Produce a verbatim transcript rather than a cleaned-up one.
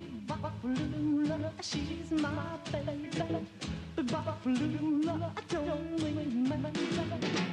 She's my baby. I don't mean